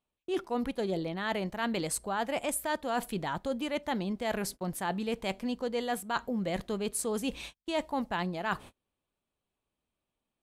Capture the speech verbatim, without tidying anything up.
Il compito di allenare entrambe le squadre è stato affidato direttamente al responsabile tecnico della S B A Umberto Vezzosi, che accompagnerà